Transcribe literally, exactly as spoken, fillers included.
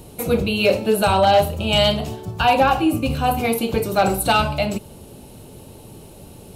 would be the Zalas, and I got these because Hair Secrets was out of stock, and